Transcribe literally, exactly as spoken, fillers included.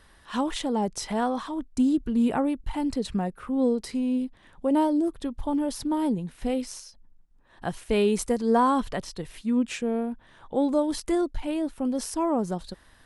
How shall I tell how deeply I repented my cruelty when I looked upon her smiling face, a face that laughed at the future, although still pale from the sorrows of the